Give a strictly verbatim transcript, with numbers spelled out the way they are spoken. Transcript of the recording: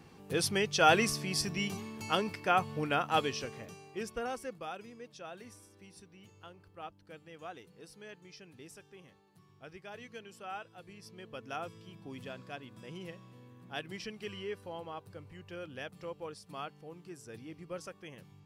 इसमें चालीस फीसदी अंक का होना आवश्यक है। इस तरह से बारहवीं में चालीस फीसदी अंक प्राप्त करने वाले इसमें एडमिशन ले सकते हैं। अधिकारियों के अनुसार अभी इसमें बदलाव की कोई जानकारी नहीं है। एडमिशन के लिए फॉर्म आप कंप्यूटर, लैपटॉप और स्मार्टफोन के जरिए भी भर सकते हैं।